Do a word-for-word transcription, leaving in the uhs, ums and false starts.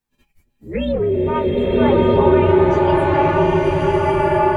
Really nice place for it.